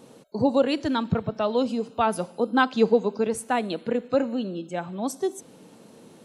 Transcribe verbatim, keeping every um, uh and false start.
говорити нам про патологію в пазух, однак його використання при первинній діагностиці